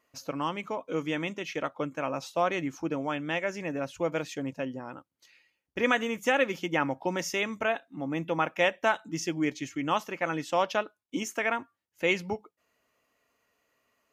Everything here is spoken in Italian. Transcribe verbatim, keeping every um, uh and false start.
gastronomico e ovviamente ci racconterà la storia di Food and Wine Magazine e della sua versione italiana. Prima di iniziare vi chiediamo, come sempre, momento marchetta, di seguirci sui nostri canali social, Instagram, Facebook